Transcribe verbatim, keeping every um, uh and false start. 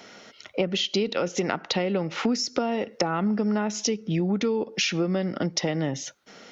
Er besteht aus den Abteilungen Fußball, Damengymnastik, Judo, Schwimmen und Tennis.